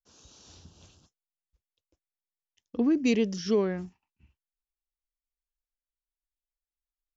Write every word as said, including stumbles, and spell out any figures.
выбери джоя